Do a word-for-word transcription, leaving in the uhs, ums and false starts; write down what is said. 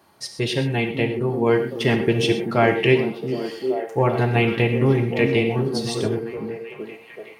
Special Nintendo World Championship cartridge for the Nintendo Entertainment System.